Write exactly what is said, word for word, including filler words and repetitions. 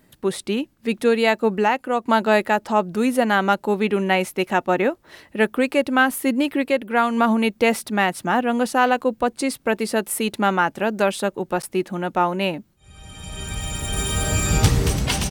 पुष्टि भिक्टोरियाको ब्ल्याक रकमा गएका थप दुईजनामा कोभिड उन्नाइस देखा पर्यो र क्रिकेटमा सिडनी क्रिकेट ग्राउन्डमा हुने टेस्ट म्याचमा रङ्गशालाको पच्चीस प्रतिशत सिटमा मात्र दर्शक उपस्थित हुन पाउने।